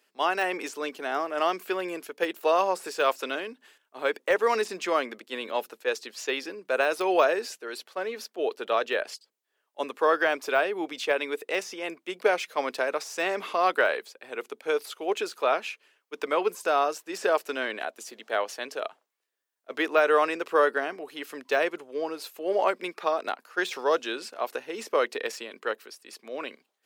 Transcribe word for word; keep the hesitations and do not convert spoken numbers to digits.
My name is Lincoln Allen and I'm filling in for Pete Flyhouse this afternoon. I hope everyone is enjoying the beginning of the festive season, but as always, there is plenty of sport to digest. On the program today, we'll be chatting with S E N Big Bash commentator Sam Hargraves ahead of the Perth Scorchers clash with the Melbourne Stars this afternoon at the City Power Centre. A bit later on in the program, we'll hear from David Warner's former opening partner, Chris Rogers, after he spoke to S E N Breakfast this morning.